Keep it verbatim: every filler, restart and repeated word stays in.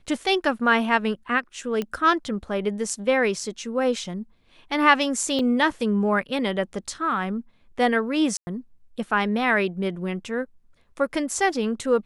To think of my having actually contemplated this very situation, and having seen nothing more in it at the time than a reason, if I married Midwinter, for consenting to a